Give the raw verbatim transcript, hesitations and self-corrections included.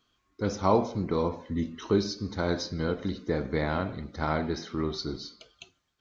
Das Haufendorf liegt größtenteils nördlich der Wern im Tal des Flusses.